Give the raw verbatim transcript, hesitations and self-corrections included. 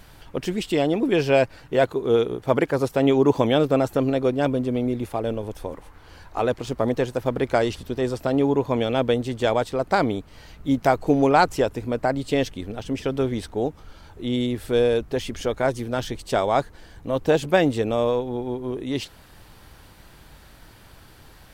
Oczywiście ja nie mówię, że jak fabryka zostanie uruchomiona, to następnego dnia będziemy mieli falę nowotworów. Ale proszę pamiętać, że ta fabryka, jeśli tutaj zostanie uruchomiona, będzie działać latami. I ta kumulacja tych metali ciężkich w naszym środowisku i w, też i przy okazji w naszych ciałach, no też będzie. No, jeśli